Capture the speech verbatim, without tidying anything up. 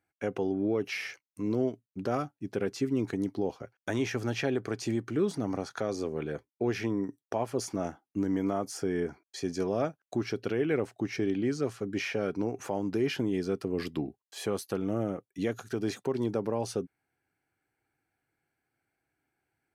Apple Watch, ну, да, итеративненько, неплохо. Они еще вначале про ти ви плюс нам рассказывали. Очень пафосно, номинации, все дела. Куча трейлеров, куча релизов обещают. Ну, Foundation я из этого жду. Все остальное... Я как-то до сих пор не добрался...